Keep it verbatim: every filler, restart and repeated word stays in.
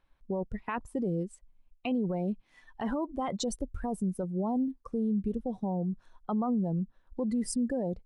Well, perhaps it is. Anyway, I hope that just the presence of one clean, beautiful home among them will do some good.